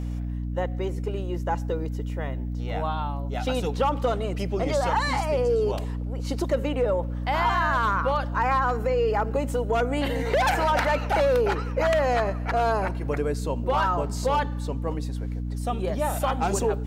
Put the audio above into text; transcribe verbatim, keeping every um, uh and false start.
that basically used that story to trend. Yeah. Wow. Yeah. She so jumped on it. People used like, hey, these things as well. She took a video. Uh, ah, but I have a, I'm going to worry two hundred K. Yeah. Uh, okay, but there were some, but, wow. but some, but, some promises were kept. Some, yes, yeah. Some and would so have